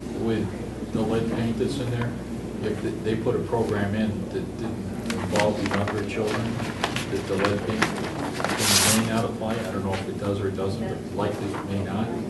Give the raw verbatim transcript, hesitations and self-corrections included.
with the lead paint that's in there, if they put a program in that didn't involve the younger children, that the lead paint may not apply. I don't know if it does or it doesn't, but likely it may not.